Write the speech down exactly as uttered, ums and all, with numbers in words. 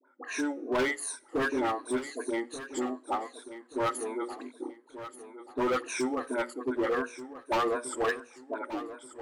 Two weights, thirteen ounces, against two pounds, thrusting the feet. So that two attached together, one less weight, and one less weight.